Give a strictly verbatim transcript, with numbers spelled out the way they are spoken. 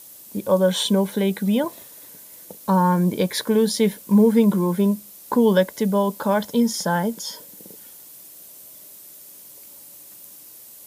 the other snowflake wheel, um, the exclusive Moving Grooving collectible card inside,